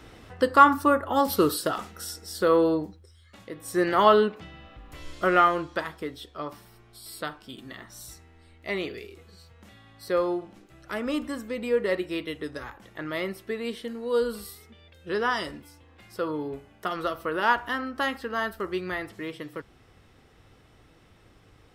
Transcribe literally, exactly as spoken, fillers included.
The comfort also sucks, so it's an all-around package of suckiness. Anyways, so I made this video dedicated to that, and my inspiration was Reliance. So thumbs up for that, and thanks Reliance for being my inspiration for